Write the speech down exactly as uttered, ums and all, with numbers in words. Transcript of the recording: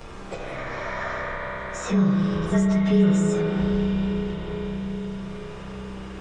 Все, заступилась.